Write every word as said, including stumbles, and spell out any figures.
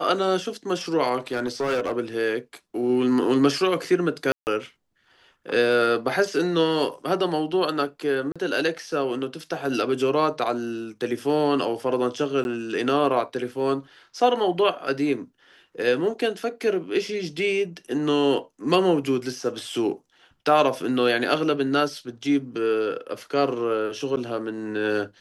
أنا شفت مشروعك يعني صاير قبل هيك والم- والمشروع كثير متكرر. أه، بحس إنه هذا موضوع إنك مثل أليكسا وإنه تفتح الأباجورات على التليفون أو فرضا تشغل الإنارة على التليفون صار موضوع قديم. أه، ممكن تفكر بإشي جديد إنه ما موجود لسه بالسوق. بتعرف إنه يعني أغلب الناس بتجيب أه، أفكار أه، شغلها من